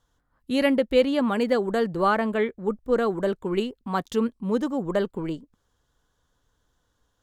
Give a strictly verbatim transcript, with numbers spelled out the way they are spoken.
இரண்டு பெரிய மனித உடல் துவாரங்கள் உட்புற உடல்குழி மற்றும் முதுகு உடல்குழி.